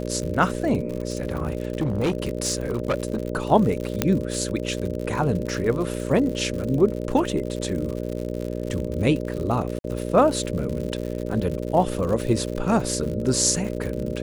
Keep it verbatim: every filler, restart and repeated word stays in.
costs nothing, said I, to make it so, but the comic use which the gallantry of a Frenchman would put it to. To make love the first moment, and an offer of his person the second.